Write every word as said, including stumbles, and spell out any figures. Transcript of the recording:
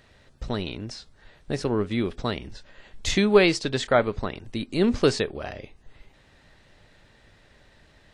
planes. Nice little review of planes. Two ways to describe a plane. The implicit way